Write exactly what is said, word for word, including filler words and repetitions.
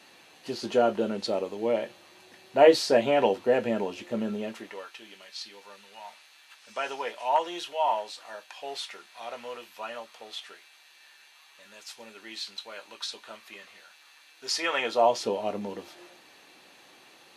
Gets the job done and it's out of the way. Nice uh, handle, grab handle as you come in the entry door too, you might see over on the wall. And by the way, all these walls are upholstered, automotive vinyl upholstery. And that's one of the reasons why it looks so comfy in here. The ceiling is also automotive